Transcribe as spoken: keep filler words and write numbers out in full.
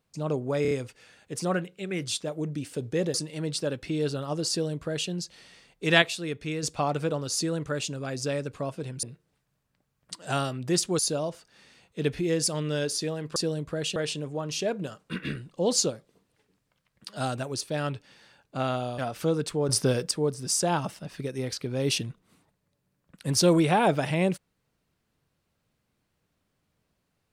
It's not a way of, it's not an image that would be forbidden. It's an image that appears on other seal impressions. It actually appears, part of it, on the seal impression of Isaiah the prophet himself. Um, this was self. It appears on the seal, imp- seal impression of one Shebna also. Uh, that was found uh, uh, further towards the towards the south. I forget the excavation. And so we have a handful